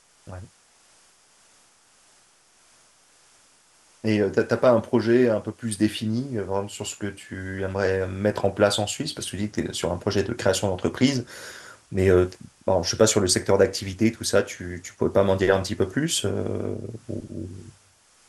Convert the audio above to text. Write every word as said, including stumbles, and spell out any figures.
Ouais. Et euh, t'as t'as pas un projet un peu plus défini, euh, vraiment sur ce que tu aimerais mettre en place en Suisse? Parce que tu dis que tu es sur un projet de création d'entreprise, mais euh, bon, je sais pas, sur le secteur d'activité, tout ça, tu, tu pourrais pas m'en dire un petit peu plus euh, ou-